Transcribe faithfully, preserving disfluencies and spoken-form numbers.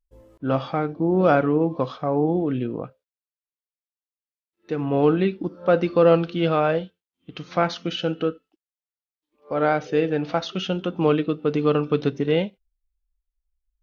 লসাগু আৰু গসাউ উলিওৱা। তে মৌলিক উৎপাদীকৰণ কি হয়? এইটো ফাৰ্ষ্ট কুৱেশ্যনটোত কৰা আছে। দেন ফাৰ্ষ্ট কুৱেশ্যনটোত মৌলিক উৎপাদীকৰণ পদ্ধতিৰে